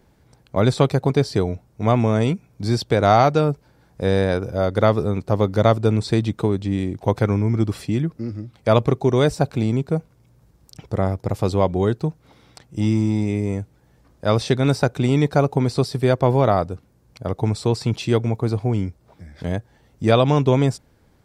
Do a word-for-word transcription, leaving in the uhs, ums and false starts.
Olha só o que aconteceu. Uma mãe, desesperada, estava é, grávida, não sei de, de qual era o número do filho. Uhum. Ela procurou essa clínica para fazer o aborto. E ela chegando nessa clínica, ela começou a se ver apavorada. Ela começou a sentir alguma coisa ruim. É. Né? E ela mandou mensagem